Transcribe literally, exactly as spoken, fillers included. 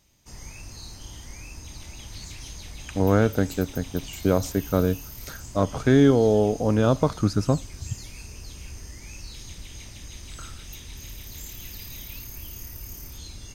Ouais, t'inquiète, t'inquiète, je suis assez calé. Après, on, on est un partout, c'est ça?